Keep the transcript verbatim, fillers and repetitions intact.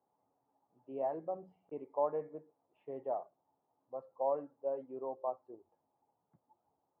The albums he recorded with Sheza was called the Europa Suite.